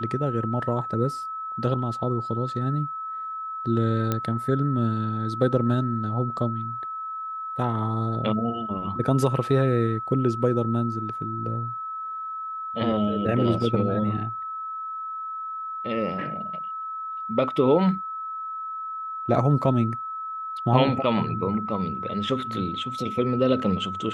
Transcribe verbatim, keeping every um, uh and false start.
قبل كده غير مرة واحدة بس، كنت داخل مع اصحابي وخلاص يعني. ل- كان فيلم آه، سبايدر مان هوم كومينج، بتاع اللي اه كان ظهر فيها كل سبايدر مانز اللي في ال- اللي آه، عملوا ده سبايدر مان اسمه يعني. آه باك تو هوم. لا، هوم كومينج، اسمه هوم هوم كومينج، كومينج. هوم كومينج. انا شفت ال... شفت الفيلم ده لكن ما شفتوش